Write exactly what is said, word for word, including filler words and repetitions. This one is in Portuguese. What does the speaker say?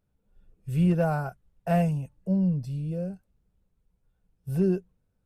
virá em um dia de